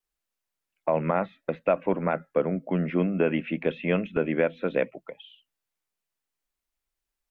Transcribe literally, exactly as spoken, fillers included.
El mas està format per un conjunt d'edificacions de diverses èpoques.